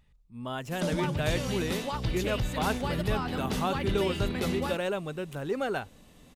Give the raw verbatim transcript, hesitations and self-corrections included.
माझ्या नवीन डाएटमुळे गेल्या पाच महिन्यात दहा किलो वजन कमी करायला मदत झाली मला.